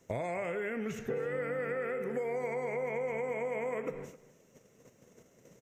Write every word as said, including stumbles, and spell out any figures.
I'm scared, Lord.